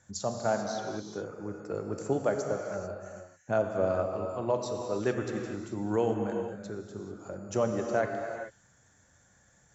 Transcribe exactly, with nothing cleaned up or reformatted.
And sometimes with the, with the, with fullbacks that uh, have uh, a, a lots of uh, liberty to, to roam and to, to uh, join the attack.